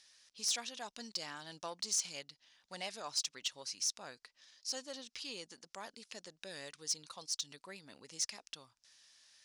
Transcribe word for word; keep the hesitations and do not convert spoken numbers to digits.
He strutted up and down and bobbed his head whenever Osterbridge Hawsey spoke, so that it appeared that the brightly feathered bird was in constant agreement with his captor.